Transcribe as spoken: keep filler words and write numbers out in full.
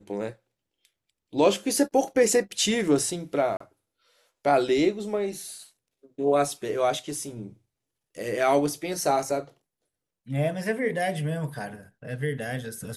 né? Lógico que isso é pouco perceptível, assim, para para leigos, mas eu, aspe- eu acho que, assim, é, é algo a se pensar, sabe? É, mas é verdade mesmo, cara. É verdade. As, as